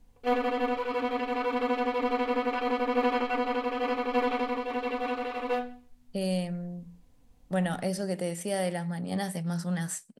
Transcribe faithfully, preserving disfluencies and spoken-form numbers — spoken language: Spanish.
Eh, bueno, eso que te decía de las mañanas es más una,